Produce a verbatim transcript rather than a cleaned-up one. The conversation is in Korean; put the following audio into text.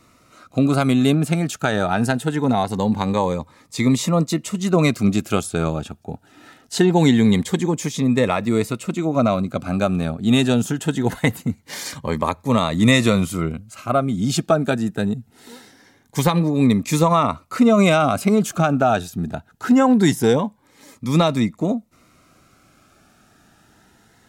공구삼일 님 생일 축하해요. 안산 초지고 나와서 너무 반가워요. 지금 신혼집 초지동에 둥지 틀었어요 하셨고. 칠공일육 님 초지고 출신인데 라디오에서 초지고가 나오니까 반갑네요. 인해전술 초지고 파이팅. 어이 맞구나. 인해전술. 사람이 이십 반까지 있다니. 구삼구공 님 규성아 큰형이야 생일 축하한다 하셨습니다. 큰형도 있어요? 누나도 있고?